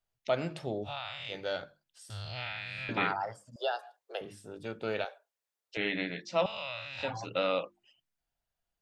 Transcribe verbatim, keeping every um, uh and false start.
本土一点的对对马来西亚美食就对了。对对对，差不多这样子。呃，